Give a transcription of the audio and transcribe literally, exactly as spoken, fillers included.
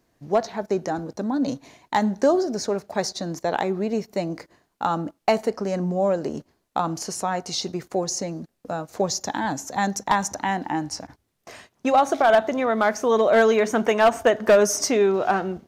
What have they done with the money? And those are the sort of questions that I really think um, ethically and morally um, society should be forcing, uh, forced to ask, and asked and answer. You also brought up in your remarks a little earlier something else that goes to um,